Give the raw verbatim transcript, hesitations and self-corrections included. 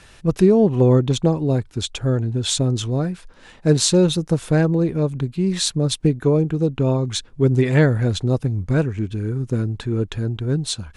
But the old Lord does not like this turn in his son's life, and says that the family of De Guise must be going to the dogs when the heir has nothing better to do than to attend to insects.